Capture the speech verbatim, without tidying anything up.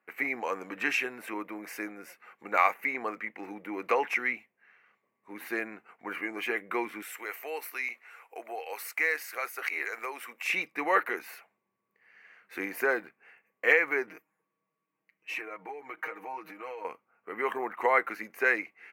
Mefim on the magicians who are doing sins. Mena'afim on the people who do adultery, who sin. Those who swear falsely. And those who cheat the workers. So he said, Eved Shelabo Mekarvol Dino. Rabbi Yochanan would cry because he'd say,